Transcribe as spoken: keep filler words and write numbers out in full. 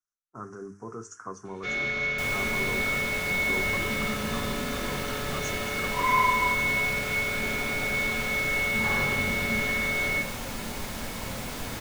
And in Buddhist cosmology, Kamaloka, Lopaloka, Anandaloka are interpreted.